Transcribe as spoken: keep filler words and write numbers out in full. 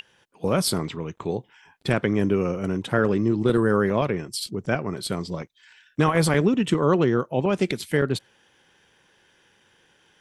Well, that sounds really cool. Tapping into a, an entirely new literary audience with that one, it sounds like. Now, as I alluded to earlier, although I think it's fair to